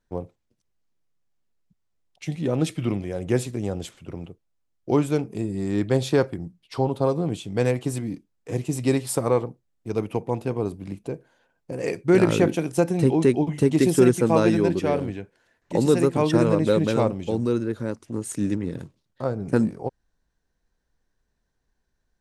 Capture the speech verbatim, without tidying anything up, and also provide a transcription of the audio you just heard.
zaman. Çünkü yanlış bir durumdu yani. Gerçekten yanlış bir durumdu. O yüzden eee, ben şey yapayım. Çoğunu tanıdığım için ben herkesi bir herkesi gerekirse ararım ya da bir toplantı yaparız birlikte. Yani e, böyle bir Ya şey yapacak. Zaten tek o, tek o tek tek geçen seneki söylesen kavga daha iyi edenleri olur ya. çağırmayacağım. Geçen Onları seneki zaten kavga edenlerin çağırma. Ben, hiçbirini ben on- çağırmayacağım. onları direkt hayatımdan sildim ya. Aynen. Sen e,